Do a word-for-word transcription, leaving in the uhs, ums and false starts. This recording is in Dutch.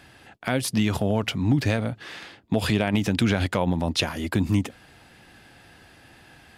uit die je gehoord moet hebben, mocht je daar niet aan toe zijn gekomen. Want ja, je kunt niet